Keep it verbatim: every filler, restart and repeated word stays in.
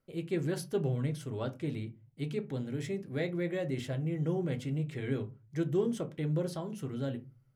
एके व्यस्त भोंवडेक सुरवात केली, एके पंद्रशींत वेगवेगळ्या देशांनी णव मॅचींनी खेळ्ळ्यो, ज्यो दोन सप्टेंबर सावन सुरू जाल्यो.